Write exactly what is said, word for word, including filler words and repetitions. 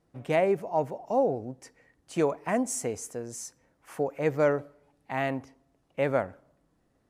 gave of old to your ancestors forever and ever.